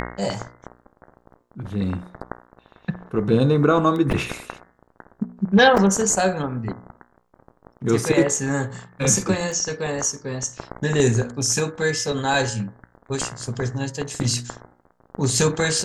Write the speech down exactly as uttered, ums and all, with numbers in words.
É. Vem. O problema é lembrar o nome dele. Não, você sabe o nome dele. Eu Você sei. conhece, né? Você Conhece. conhece, você conhece, você conhece. Beleza, o seu personagem. Poxa, o seu personagem tá difícil. O seu personagem.